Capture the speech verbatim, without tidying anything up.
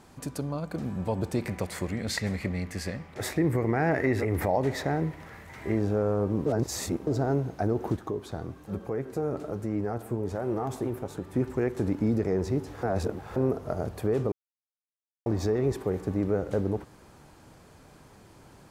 te maken. Wat betekent dat voor u, een slimme gemeente zijn? Slim voor mij is eenvoudig zijn, is uh, simpel zijn en ook goedkoop zijn. De projecten die in uitvoering zijn, naast de infrastructuurprojecten die iedereen ziet, zijn uh, twee belangrijke realiseringsprojecten die we hebben op.